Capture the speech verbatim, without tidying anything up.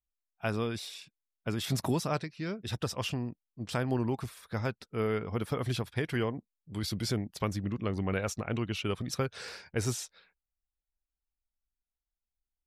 Also ich, also ich finde es großartig hier. Ich habe das auch schon einen kleinen Monolog gehalten, äh, heute veröffentlicht auf Patreon, wo ich so ein bisschen zwanzig Minuten lang so meine ersten Eindrücke schilder von Israel. Es ist